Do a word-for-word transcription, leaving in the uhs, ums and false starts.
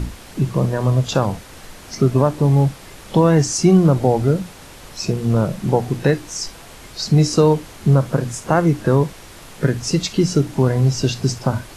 и то няма начало. Следователно, той е син на Бога, син на Бог Отец, в смисъл на представител пред всички сътворени същества.